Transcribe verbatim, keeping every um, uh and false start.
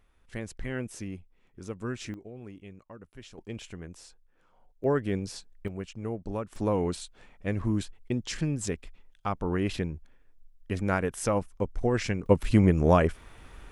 Transparency is a virtue only in artificial instruments, organs in which no blood flows and whose intrinsic operation is not itself a portion of human life.